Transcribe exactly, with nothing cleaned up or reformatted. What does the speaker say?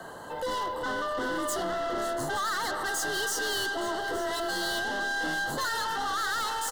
快快回家，欢欢喜喜过个年。